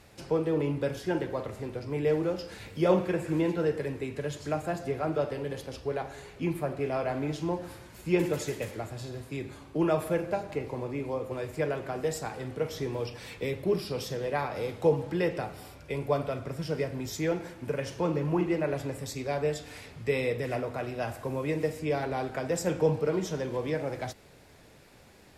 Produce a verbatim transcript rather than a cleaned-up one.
Responde a una inversión de cuatrocientos mil euros y a un crecimiento de treinta y tres plazas, llegando a tener esta escuela infantil ahora mismo ciento siete plazas, es decir, una oferta que, como digo, como decía la alcaldesa, en próximos eh, cursos se verá eh, completa en cuanto al proceso de admisión, responde muy bien a las necesidades de, de la localidad. Como bien decía la alcaldesa, el compromiso del Gobierno de Castilla